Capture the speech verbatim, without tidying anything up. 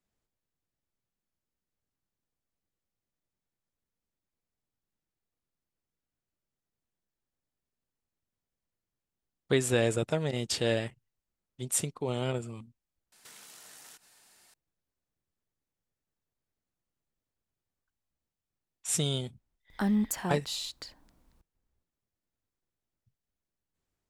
Pois é, exatamente, é vinte e cinco anos, mano. Sim, mas, Untouched.